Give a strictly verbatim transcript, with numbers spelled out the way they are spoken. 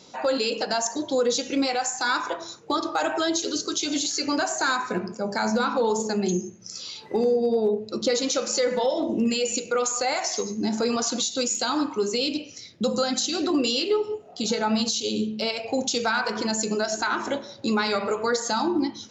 a colheita das culturas de primeira safra, quanto para o plantio dos cultivos de segunda safra, que é o caso do arroz também. O, o que a gente observou nesse processo, né, foi uma substituição, inclusive, do plantio do milho, que geralmente é cultivado aqui na segunda safra, em maior proporção, né,